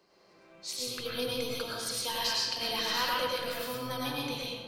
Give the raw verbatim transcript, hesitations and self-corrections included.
Simplemente consideras relajarte profundamente